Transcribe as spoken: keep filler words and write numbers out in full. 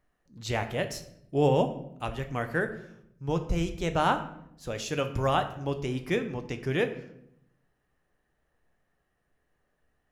jacket を object marker 持っていけば so I should have brought 持っていく持ってくる